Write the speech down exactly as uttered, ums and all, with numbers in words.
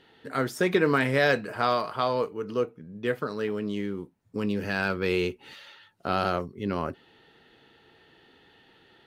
I was thinking in my head how how it would look differently when you when you have a uh, you know